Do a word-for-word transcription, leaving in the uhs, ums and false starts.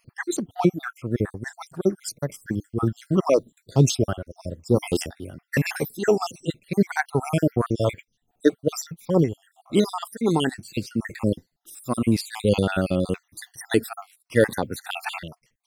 there was a point in your career where I had great respect for you, where you were like punchline of a lot of jokes at the end. And I feel like it came back around where like it wasn't funny. You know, a friend of mine had taken like a funny uh, type of haircut was kind of hot.